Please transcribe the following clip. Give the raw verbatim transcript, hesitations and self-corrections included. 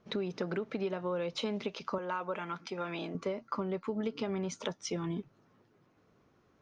istituito gruppi di lavoro e centri che collaborano attivamente con le pubbliche amministrazioni.